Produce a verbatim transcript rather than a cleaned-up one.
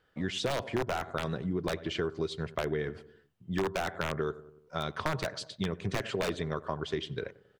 yourself, your background that you would like to share with listeners by way of your background or uh, context, you know, contextualizing our conversation today.